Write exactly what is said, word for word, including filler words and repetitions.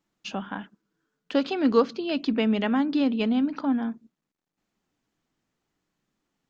شوهر: تو که میگفتی یکی بمیره من گریه نمی کنم.